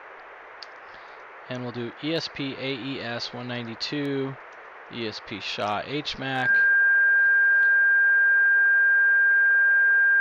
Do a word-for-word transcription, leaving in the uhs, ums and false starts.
And we'll do E S P A E S one ninety-two, E S P S H A H M A C.